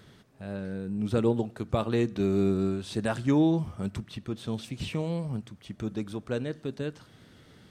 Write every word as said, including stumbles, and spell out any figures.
Euh, nous allons donc parler de scénario, un tout petit peu de science-fiction, un tout petit peu d'exoplanète peut-être.